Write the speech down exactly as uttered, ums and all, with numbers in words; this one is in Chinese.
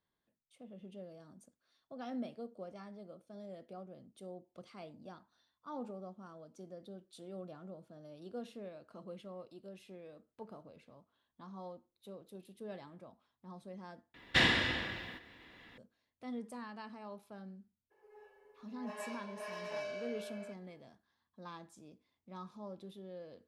确实是这个样子。我感觉每个国家这个分类的标准就不太一样。澳洲的话，我记得就只有两种分类，一个是可回收，一个是不可回收，然后就就就就这两种，然后所以它，但是加拿大它要分，好像起码是三种，一个是生鲜类的垃圾，然后就是